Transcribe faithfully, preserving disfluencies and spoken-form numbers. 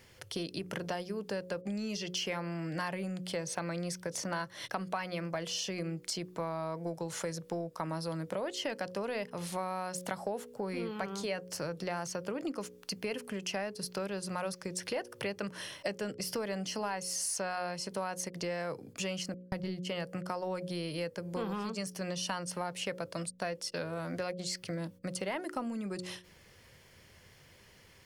и продают это ниже, чем на рынке, самая низкая цена, компаниям большим, типа Google, Facebook, Amazon и прочее, которые в страховку и mm-hmm. пакет для сотрудников теперь включают историю заморозка яйцеклеток. При этом эта история началась с ситуации, где женщины проходили лечение от онкологии, и это был mm-hmm. их единственный шанс вообще потом стать биологическими матерями кому-нибудь.